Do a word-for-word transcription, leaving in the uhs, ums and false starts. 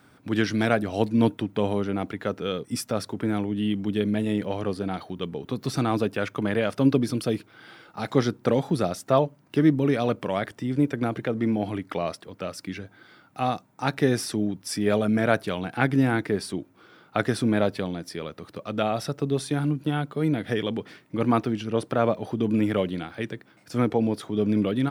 budeš merať hodnotu toho, že napríklad e, istá skupina ľudí bude menej ohrozená chudobou. Toto sa naozaj ťažko meria a v tomto by som sa ich akože trochu zastal. Keby boli ale proaktívni, tak napríklad by mohli klásť otázky, že a aké sú ciele merateľné, ak nejaké sú. Aké sú merateľné ciele tohto. A dá sa to dosiahnuť nejako inak? Hej, lebo Igor Matovič rozpráva o chudobných rodinách. Hej, tak chceme pomôcť chudobným rodinám,